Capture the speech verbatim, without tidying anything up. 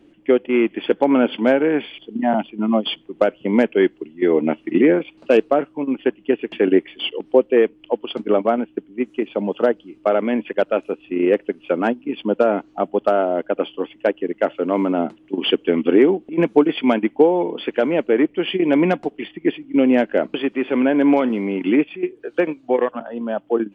και ότι τις επόμενες μέρες, σε μια συνεννόηση που υπάρχει με το Υπουργείο Ναυτιλίας, θα υπάρχουν θετικές εξελίξεις. Οπότε, όπως αντιλαμβάνεστε, επειδή και η Σαμοθράκη παραμένει σε κατάσταση έκτακτης ανάγκης μετά από τα καταστροφικά καιρικά φαινόμενα του Σεπτεμβρίου, είναι πολύ σημαντικό σε καμία περίπτωση να μην αποκλειστεί και συγκοινωνιακά. Ζητήσαμε να είναι μόνιμη η λύση. Δεν μπορώ να είμαι απόλυτα